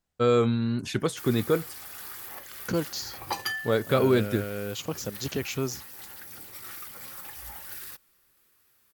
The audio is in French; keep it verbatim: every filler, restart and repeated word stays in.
Euh, je sais pas si tu connais Colt. Colt. Ouais, K O L T. Euh, je crois que ça me dit quelque chose.